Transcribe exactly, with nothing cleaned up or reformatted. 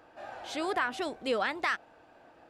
十五打数六安打。